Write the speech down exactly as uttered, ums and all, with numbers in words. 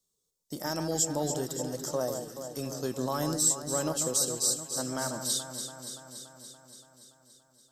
The animals molded in the clay include lions, rhinoceroses, and mammoths.